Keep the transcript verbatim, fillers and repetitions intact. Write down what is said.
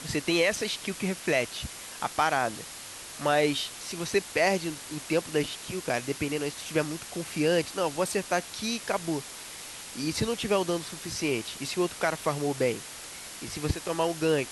Você tem essa skill que reflete a parada. Mas se você perde o tempo da skill, cara, dependendo, se você estiver muito confiante, não, vou acertar aqui e acabou. E se não tiver o dano suficiente? E se o outro cara farmou bem? E se você tomar um gank?